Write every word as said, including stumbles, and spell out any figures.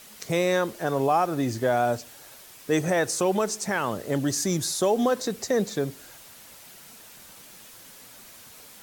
Cam and a lot of these guys, they've had so much talent and received so much attention